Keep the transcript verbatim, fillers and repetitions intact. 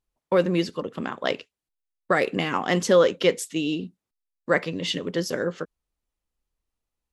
or the musical to come out like right now until it gets the recognition it would deserve for